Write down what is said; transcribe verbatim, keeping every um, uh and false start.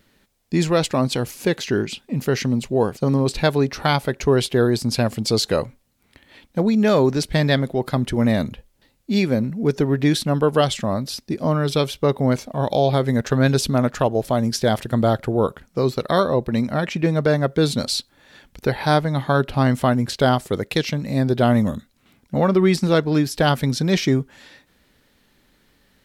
These restaurants are fixtures in Fisherman's Wharf, some of the most heavily trafficked tourist areas in San Francisco. Now, we know this pandemic will come to an end. Even with the reduced number of restaurants, the owners I've spoken with are all having a tremendous amount of trouble finding staff to come back to work. Those that are opening are actually doing a bang-up business, but they're having a hard time finding staff for the kitchen and the dining room. And one of the reasons I believe staffing is an issue